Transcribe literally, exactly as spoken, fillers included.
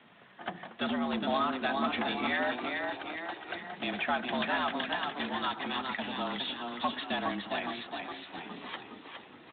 Doesn't really block that much of the air. Maybe try to pull it out. It will not come out because of those hooks that are in place.